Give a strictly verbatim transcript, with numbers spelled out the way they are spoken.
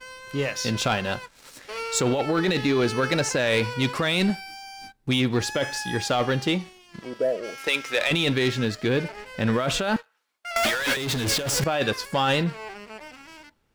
Yes. In China. So what we're going to do is we're going to say, Ukraine, we respect your sovereignty. We don't think that any invasion is good. And Russia, your invasion is justified. That's fine.